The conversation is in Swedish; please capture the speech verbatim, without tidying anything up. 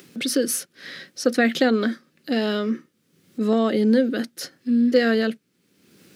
Precis. Så att verkligen eh, vara i nuet. Mm. Det har hjälpt